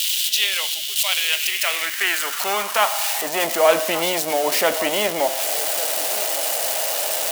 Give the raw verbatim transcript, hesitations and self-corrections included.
leggero con cui fare delle attività dove il peso conta, ad esempio alpinismo o sci alpinismo.